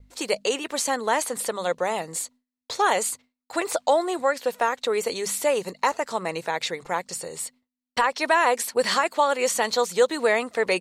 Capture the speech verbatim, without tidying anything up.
fifty to eighty percent less than similar brands. Plus, Quince only works with factories that use safe and ethical manufacturing practices. Pack your bags with high-quality essentials you'll be wearing for vacation.